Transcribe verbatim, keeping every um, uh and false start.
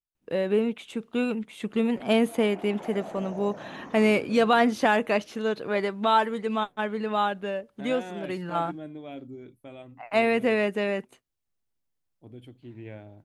Eee, benim küçüklüğüm küçüklüğümün en sevdiğim telefonu bu. Hani yabancı şarkı açılır böyle Barbie'li Marbie'li vardı. Biliyorsundur Ha, illa. Spider-Man'li vardı falan. Evet, Evet, evet. evet, evet. O da çok iyiydi ya.